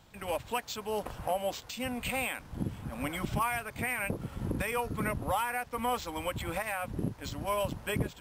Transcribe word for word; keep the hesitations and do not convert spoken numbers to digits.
into a flexible, almost tin can. And when you fire the cannon, they open up right at the muzzle, and what you have is the world's biggest